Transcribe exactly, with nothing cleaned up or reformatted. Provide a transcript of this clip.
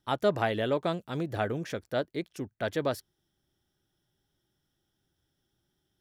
आतां भायल्या लोकांक आमी धाडूंक शकतात एक चुडटाचे बास्केट